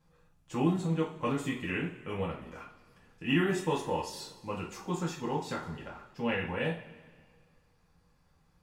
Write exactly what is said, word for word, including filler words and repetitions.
좋은 성적 거둘 수 있기를 응원합니다. 일요일 스포츠 플러스, 먼저 축구 소식으로 시작합니다. 중앙일보의